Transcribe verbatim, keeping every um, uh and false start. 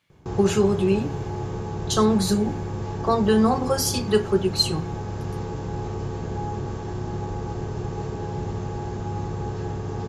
Aujourd'hui, Changzhou compte de nombreux sites de production.